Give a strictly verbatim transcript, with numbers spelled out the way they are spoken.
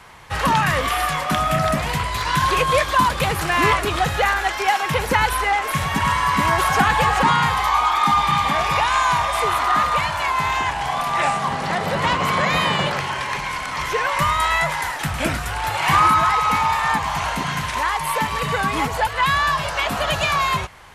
Of course. Keep your focus, Matt. He looked down at the other contestants. He was talking talk. There he goes. He's back in there. There's the next green. Two more. He's right there. That's certainly proving himself now.